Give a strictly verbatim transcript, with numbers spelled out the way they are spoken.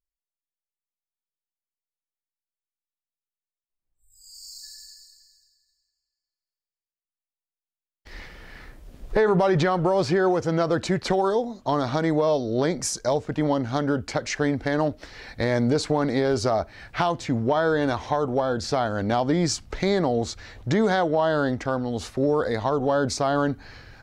Hey everybody, John Burroughs here with another tutorial on a Honeywell Lynx L fifty-one hundred touchscreen panel, and this one is uh, how to wire in a hardwired siren. Now these panels do have wiring terminals for a hardwired siren,